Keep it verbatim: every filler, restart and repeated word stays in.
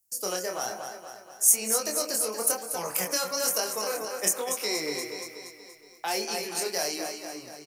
contestó la llamada, si no te contestó el WhatsApp, ¿por qué te va a contestar el correo? Es como que hay, incluso ya hay